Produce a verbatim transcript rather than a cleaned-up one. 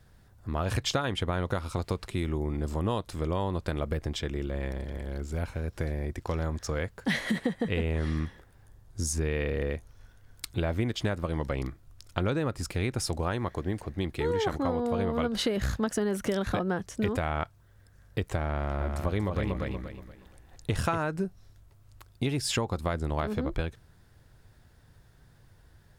המערכת שתיים, שבה אני לוקח החלטות כאילו נבונות, ולא נותן לבטן שלי לזה, אחרת הייתי כל היום צועק, זה להבין את שני הדברים הבאים. אני לא יודע אם את תזכרי את הסוגריים הקודמים קודמים, כי היו לי שם כמה דברים, אבל... נמשיך, מקסימום נזכיר לך עוד מעט, נו. את הדברים הבאים. אחד, איריס שור כתבה את זה נורא יפה בפרק.